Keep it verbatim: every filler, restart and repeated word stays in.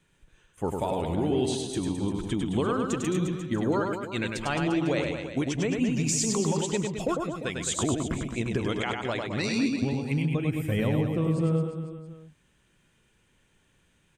For following rules to, to learn to do your work in a timely way, which may be the single most important thing school into a guy like me. Will anybody fail with those? Uh